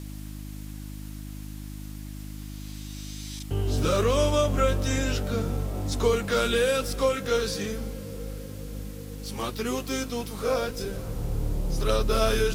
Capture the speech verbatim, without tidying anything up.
Здорово, братишка, сколько лет, сколько зим. Смотрю, ты тут в хате страдаешь.